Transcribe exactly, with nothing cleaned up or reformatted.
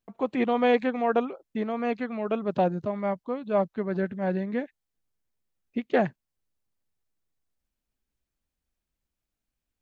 आपको तीनों में एक एक मॉडल तीनों में एक एक मॉडल बता देता हूँ मैं आपको, जो आपके बजट में आ जाएंगे। ठीक है।